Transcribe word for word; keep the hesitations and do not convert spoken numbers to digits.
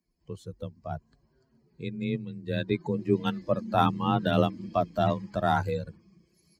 setempat. Ini menjadi kunjungan pertama dalam empat tahun terakhir.